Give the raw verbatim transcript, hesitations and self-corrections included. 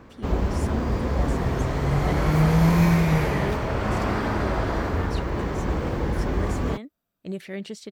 people some of the lessons that I masterclass. So listen in, and if you're interested